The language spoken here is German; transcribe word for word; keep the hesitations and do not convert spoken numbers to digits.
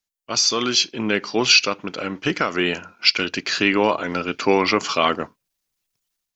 Was soll ich in der Großstadt mit einem Pkw? stellte Gregor eine rhetorische Frage.